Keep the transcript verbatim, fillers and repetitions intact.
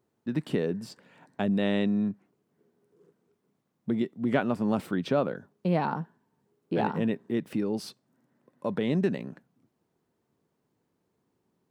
to the kids, and then we get we got nothing left for each other. Yeah, yeah, and, and it it feels abandoning.